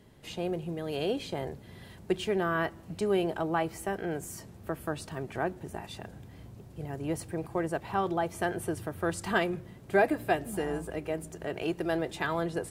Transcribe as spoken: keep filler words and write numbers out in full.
Shame and humiliation, but you're not doing a life sentence for first-time drug possession. You know, the U S Supreme Court has upheld life sentences for first-time drug offenses wow. against an Eighth Amendment challenge that